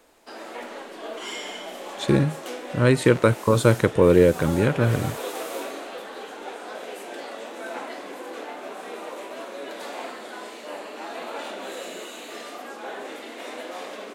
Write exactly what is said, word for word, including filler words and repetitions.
Sí, hay ciertas cosas que podría cambiar, la verdad.